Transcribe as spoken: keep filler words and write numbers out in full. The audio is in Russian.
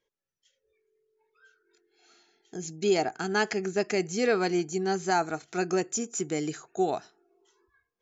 сбер она как закодировали динозавров проглотить тебя легко